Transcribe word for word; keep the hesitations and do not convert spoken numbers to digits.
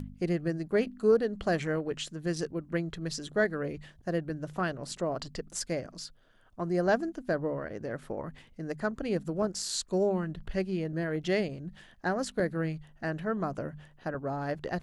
It had been the great good and pleasure which the visit would bring to Missus Greggory that had been the final straw to tip the scales. On the eleventh of February, therefore, in the company of the once scorned Peggy and Mary Jane, Alice Greggory and her mother had arrived at